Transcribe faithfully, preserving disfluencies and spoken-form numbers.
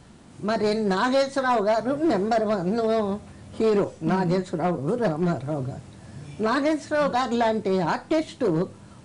మరి నాగేశ్వరరావు గారు number one hero, Nageswararao Ramarao గారు. నాగేశ్వరరావు గారు లాంటి ఆర్టిస్టు